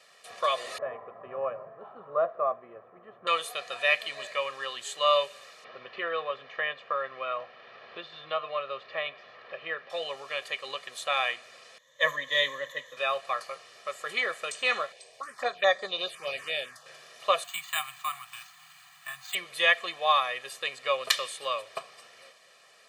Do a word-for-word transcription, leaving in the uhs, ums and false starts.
problem tank with the oil. This is less obvious. We just noticed that the vacuum was going really slow. The material wasn't transferring well. This is another one of those tanks that here at Polar we're going to take a look inside. Every day we're going to take the valve apart. But, but for here, for the camera, we're going to cut back into this one again. Plus Keith's having fun with this. And see exactly why this thing's going so slow.